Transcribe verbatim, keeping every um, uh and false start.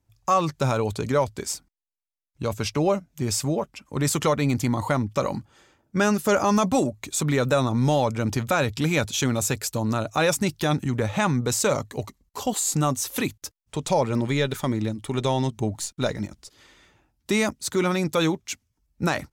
Allt det här åt är gratis. Jag förstår, det är svårt och det är såklart ingenting man skämtar om. Men för Anna Bok så blev denna mardröm till verklighet tjugohundrasexton när Arga snickaren gjorde hembesök och kostnadsfritt totalrenoverade familjen Toledano Boks lägenhet. Det skulle han inte ha gjort. Nej,